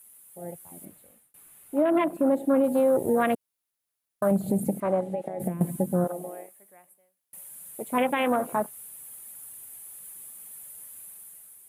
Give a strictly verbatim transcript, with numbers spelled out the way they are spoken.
four to five inches. We don't have too much more to do. We want to challenge just to kind of make our grasp a little more progressive. We're trying to find a more